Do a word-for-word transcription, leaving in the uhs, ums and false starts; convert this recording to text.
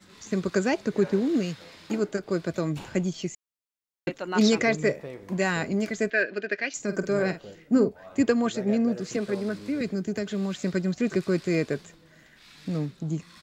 Всем показать, какой ты умный, и вот такой потом ходить счастливый. Это И мне наша кажется, да, и мне кажется, это вот это качество, которое, ну, ты-то можешь минуту всем продемонстрировать, но ты также можешь всем продемонстрировать, какой ты этот, ну, ди-